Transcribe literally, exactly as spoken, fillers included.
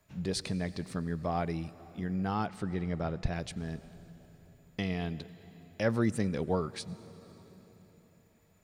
disconnected from your body. You're not forgetting about attachment, and everything that works